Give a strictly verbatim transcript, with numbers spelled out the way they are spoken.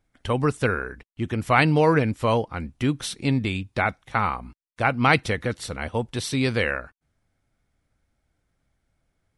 October third. You can find more info on dukes indy dot com. Got my tickets, and I hope to see you there.